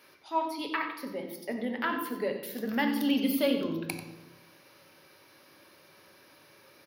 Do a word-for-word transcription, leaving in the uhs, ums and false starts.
party activist and an advocate for the mentally disabled.